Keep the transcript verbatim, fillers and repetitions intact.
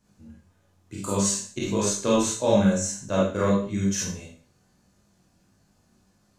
because it was those omens that brought you to me.